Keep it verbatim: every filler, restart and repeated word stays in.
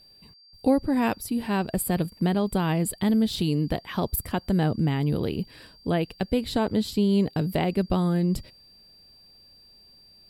Or perhaps you have a set of metal dies and a machine that helps cut them out manually, like a Big Shot machine, a Vagabond.